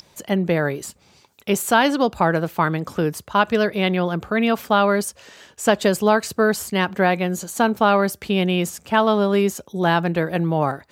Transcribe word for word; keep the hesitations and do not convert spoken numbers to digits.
and berries. A sizable part of the farm includes popular annual and perennial flowers such as larkspur, snapdragons, sunflowers, peonies, calla lilies, lavender, and more.